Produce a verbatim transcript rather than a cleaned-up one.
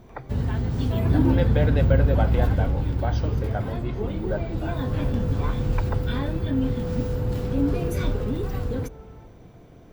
Lagune berde berde batean dago, baso eta mendi figuratuta.